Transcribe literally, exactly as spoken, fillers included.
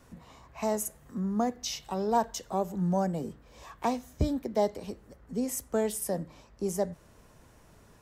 has much, a lot of money. I think that this person is a